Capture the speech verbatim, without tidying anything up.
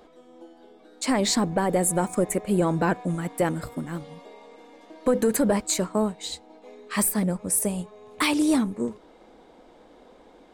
چند شب بعد از وفات پیامبر اومد دم خونم با دوتا بچه هاش، حسن و حسین. علی هم بود.